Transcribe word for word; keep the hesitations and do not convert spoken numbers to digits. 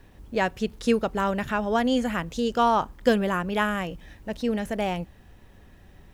อย่าผิดคิวกับเรานะคะเพราะว่านี่สถานที่ก็เกินเวลาไม่ได้แล้วคิวนักแสดง